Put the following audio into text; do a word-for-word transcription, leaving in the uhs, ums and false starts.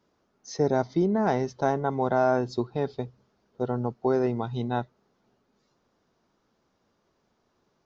Serafina está enamorada de su jefe, pero no puede imaginar.